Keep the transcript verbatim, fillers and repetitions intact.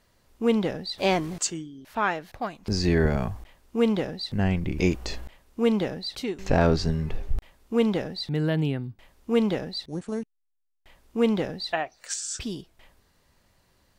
Windows N T five point zero, Windows ninety-eight, Windows two thousand, Windows Millennium, Windows Whiffler, Windows X P.